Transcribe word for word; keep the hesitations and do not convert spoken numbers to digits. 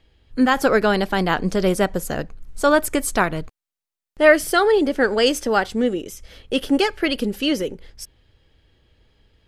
That's what we're going to find out in today's episode. So let's get started. There are so many different ways to watch movies. It can get pretty confusing.